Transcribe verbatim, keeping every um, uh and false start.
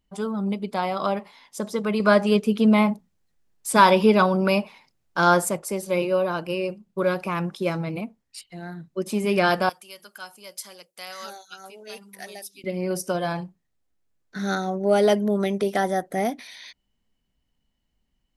जो हमने बिताया। और सबसे बड़ी बात ये थी कि मैं सारे ही राउंड में सक्सेस रही और आगे पूरा कैंप किया मैंने। अच्छा। वो चीजें याद आती है तो काफी अच्छा लगता है, और हाँ काफी वो फन एक अलग। मोमेंट्स भी रहे उस दौरान। हाँ वो अलग मोमेंट एक आ जाता है।